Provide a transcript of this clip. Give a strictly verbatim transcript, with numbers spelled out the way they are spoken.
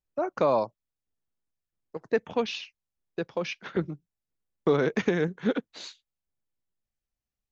D'accord. Donc t'es proche. T'es proche. Ouais.